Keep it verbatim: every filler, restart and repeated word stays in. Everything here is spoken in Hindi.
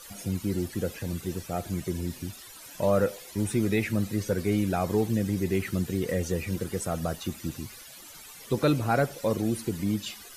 सिंह की रूसी रक्षा मंत्री के साथ मीटिंग हुई थी और रूसी विदेश मंत्री सर्गेई लावरोव ने भी विदेश मंत्री एस जयशंकर के साथ बातचीत की थी। तो कल भारत और रूस के बीच